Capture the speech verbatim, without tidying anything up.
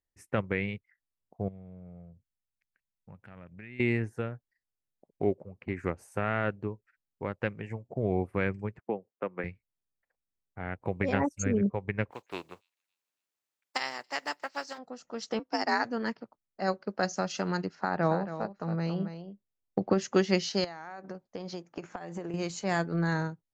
também com uma calabresa, ou com queijo assado, ou até mesmo com ovo. É muito bom também. A É combinação ele assim, combina com tudo. é, até dá para fazer um cuscuz temperado, né? Que é o que o pessoal chama de farofa Farofa também. também. O cuscuz recheado, tem gente que faz ele recheado na